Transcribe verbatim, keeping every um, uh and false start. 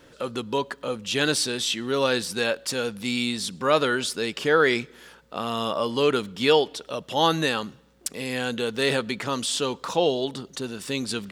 of the book of Genesis, you realize that uh, these brothers, they carry uh, a load of guilt upon them, and uh, they have become so cold to the things of